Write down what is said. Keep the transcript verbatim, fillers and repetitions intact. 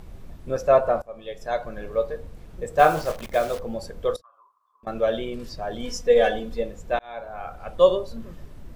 no estaba tan familiarizada con el brote. Estábamos aplicando como sector salud, sumando al I M S S, al ISSSTE, al I M S S Bienestar, a, a todos.